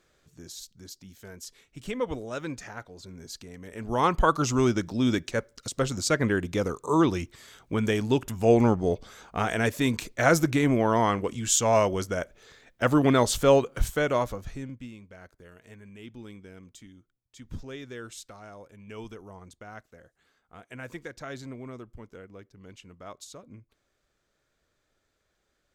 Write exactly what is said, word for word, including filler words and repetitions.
this this defense. He came up with eleven tackles in this game, and Ron Parker's really the glue that kept, especially the secondary, together early when they looked vulnerable. Uh, and I think as the game wore on, what you saw was that everyone else felt, fed off of him being back there and enabling them to to play their style and know that Ron's back there. Uh, and I think that ties into one other point that I'd like to mention about Sutton.